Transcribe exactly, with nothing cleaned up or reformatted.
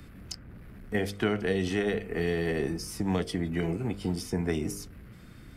F dört E J e, sim maçı videomuzun ikincisindeyiz.